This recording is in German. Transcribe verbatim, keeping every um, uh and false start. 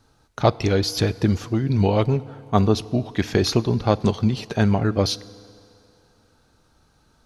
Katja ist seit dem frühen Morgen an das Buch gefesselt und hat noch nicht einmal was